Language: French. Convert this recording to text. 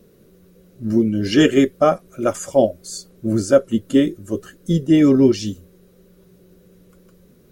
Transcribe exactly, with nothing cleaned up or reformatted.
Vous ne gérez pas la France, vous appliquez votre idéologie.